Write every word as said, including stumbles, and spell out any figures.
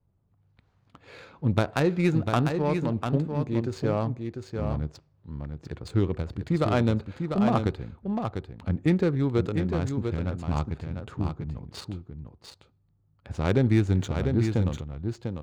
Und bei all diesen bei Antworten all diesen und Punkten Antworten geht, es ja, geht es ja, wenn man jetzt, wenn man jetzt etwas höhere Perspektive höhere einnimmt, Perspektive um Marketing. Um Marketing. Ein Interview wird in den meisten Fällen als Marketing-Tool genutzt. genutzt. Es sei denn, wir sind Journalistinnen und Journalistinnen